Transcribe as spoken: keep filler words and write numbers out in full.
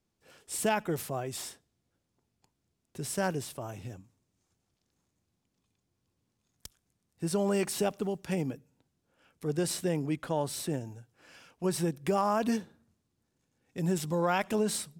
sacrifice to satisfy him. His only acceptable payment for this thing we call sin was that God, in his miraculous